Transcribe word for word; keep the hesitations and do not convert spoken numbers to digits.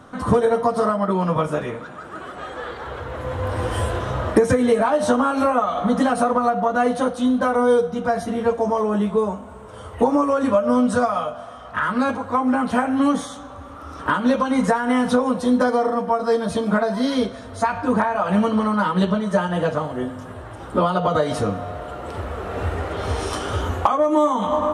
खोलेर कचरामा डुबाउनुपर्छ रे। त्यसैले राई समाज र मिथिला शर्मालाई बधाई छ। चिन्ता रह्यो दिपाश्री र कोमल ओलीको। कोमल ओली भन्नुहुन्छ हामीलाई कम नठान्नुहोस्, हामीले पनि जाने छौँ, चिन्ता गर्नु पर्दैन सिमखडाजी, सातु खाएर हनिमुन मनाउन हामीले पनि जानेका छौँ रे। ल उहाँलाई बधाई छ। अब म